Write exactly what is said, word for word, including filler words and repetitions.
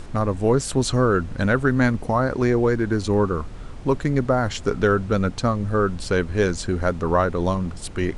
Not a voice was heard, and every man quietly awaited his order, looking abashed that there had been a tongue heard save his who had the right alone to speak.